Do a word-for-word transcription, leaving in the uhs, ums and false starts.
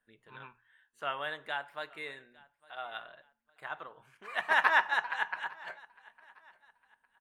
need to know. Mm-hmm. So I went and got fucking uh, Capital.